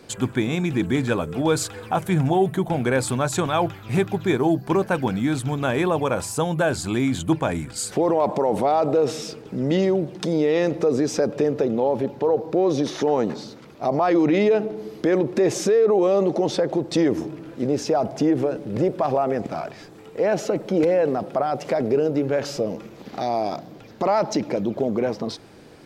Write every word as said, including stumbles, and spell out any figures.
do P M D B de Alagoas afirmou que o Congresso Nacional recuperou o protagonismo na elaboração das leis do país. Foram aprovadas mil quinhentas e setenta e nove proposições, a maioria pelo terceiro ano consecutivo, iniciativa de parlamentares. Essa que é, na prática, a grande inversão. A prática do Congresso Nacional